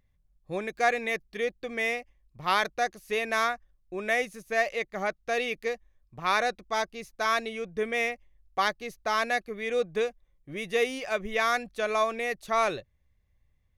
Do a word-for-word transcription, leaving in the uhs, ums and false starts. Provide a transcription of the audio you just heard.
हुनकर नेतृत्वमे भारतक सेना उन्नैस सय एकहत्तरिक भारत पाकिस्तान युद्धमे पाकिस्तानक विरुद्ध विजयी अभियान चलओने छल।